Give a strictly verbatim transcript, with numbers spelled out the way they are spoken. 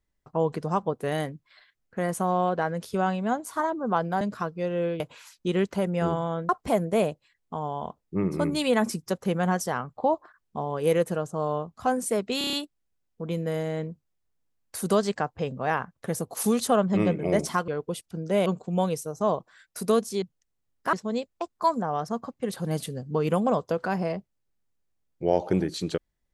다가오기도 하거든. 그래서 나는 기왕이면 사람을 만나는 가게를 음, 이를테면 카페인데 어 음, 음, 손님이랑 직접 대면하지 않고 어 예를 들어서 컨셉이 우리는 두더지 카페인 거야. 그래서 굴처럼 음, 생겼는데 음. 자고 열고 싶은데 그런 구멍이 있어서 두더지 까 손이 빼꼼 나와서 커피를 전해주는 뭐 이런 건 어떨까 해. 와, 근데 진짜